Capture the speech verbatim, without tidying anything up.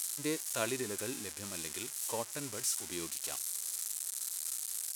ഇതിൻ്റെ തളിരിലകൾ ലഭ്യമല്ലെങ്കിൽ cotton buds ഉപയോഗിക്കാം.